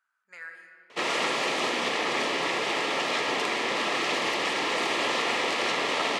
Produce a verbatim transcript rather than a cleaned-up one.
Mary.